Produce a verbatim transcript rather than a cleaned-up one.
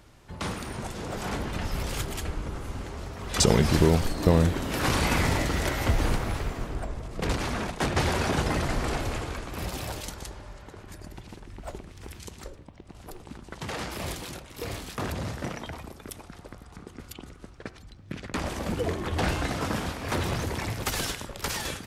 So many people going.